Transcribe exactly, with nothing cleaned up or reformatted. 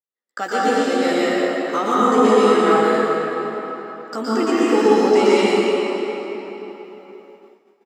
கதைகளுடைய அவனுடைய கம்பெனிக்கு போகும்போதே